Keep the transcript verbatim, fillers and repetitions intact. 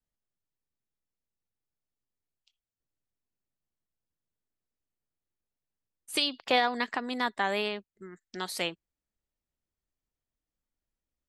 Sí, queda una caminata de, mm, no sé,